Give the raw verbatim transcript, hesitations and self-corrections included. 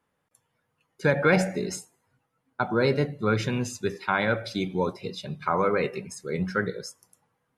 To address this, uprated versions with higher peak voltage and power ratings were introduced.